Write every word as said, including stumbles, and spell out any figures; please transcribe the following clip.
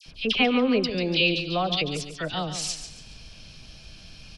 He came only to engage lodgings for us.